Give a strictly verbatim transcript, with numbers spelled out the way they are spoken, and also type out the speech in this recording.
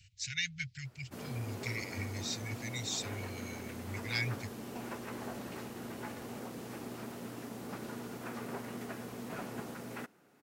Sarebbe più opportuno che eh, si definissero migranti.